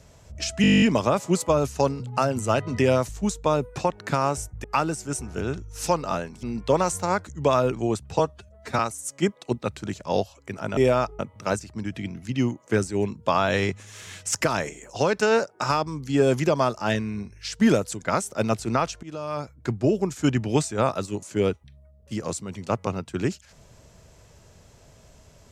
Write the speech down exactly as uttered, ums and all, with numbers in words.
Spielmacher, Fußball von allen Seiten, der Fußball-Podcast, der alles wissen will, von allen. Donnerstag, überall, wo es Podcasts gibt und natürlich auch in einer dreißig-minütigen Videoversion bei Sky. Heute haben wir wieder mal einen Spieler zu Gast, einen Nationalspieler, geboren für die Borussia, also für die aus Mönchengladbach natürlich.